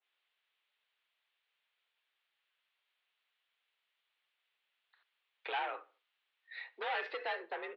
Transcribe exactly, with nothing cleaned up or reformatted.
Claro. No, es que ta- también